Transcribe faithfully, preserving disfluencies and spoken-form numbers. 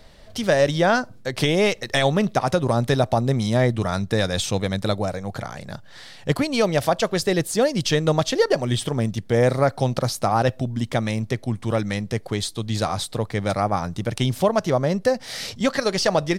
cattiveria che è aumentata durante la pandemia e durante adesso ovviamente la guerra in Ucraina. E quindi io mi affaccio a queste elezioni dicendo: ma ce li abbiamo gli strumenti per contrastare pubblicamente, culturalmente questo disastro che verrà avanti? Perché informativamente io credo che siamo addirittura